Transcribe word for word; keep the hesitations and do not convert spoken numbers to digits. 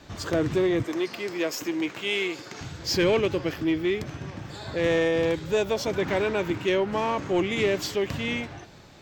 Συγχαρητήρια για την νίκη, διαστημική σε όλο το παιχνίδι. Ε, δεν δώσατε κανένα δικαίωμα, πολύ εύστοχοι.